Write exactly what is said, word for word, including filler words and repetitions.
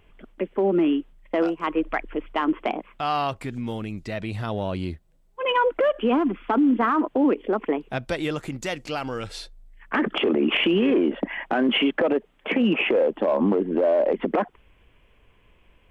before me, so he had his breakfast downstairs. Ah, oh, good morning, Debbie. How are you? Morning, I'm good, yeah. The sun's out. Oh, it's lovely. I bet you're looking dead glamorous. Actually, she is. And she's got a T-shirt on with, uh, it's a black